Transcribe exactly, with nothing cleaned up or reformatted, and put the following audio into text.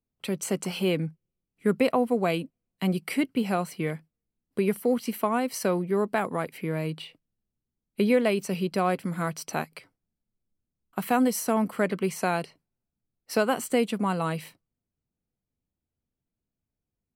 George said to him, "You're a bit overweight and you could be healthier, but you're forty-five, so you're about right for your age." A year later, he died from a heart attack. I found this so incredibly sad. So at that stage of my life,